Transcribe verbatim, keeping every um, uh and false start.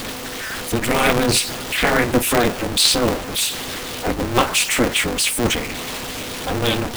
The drivers carried the freight themselves over much treacherous footing, and then